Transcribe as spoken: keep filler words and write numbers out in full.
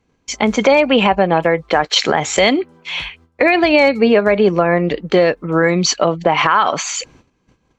And today we have another Dutch lesson. Earlier, we already learned the rooms of the house.